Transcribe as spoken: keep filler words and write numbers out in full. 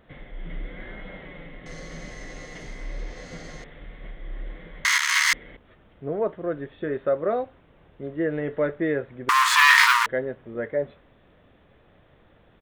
Ну вот, вроде все и собрал. Недельная эпопея с гидро... наконец-то заканчивается.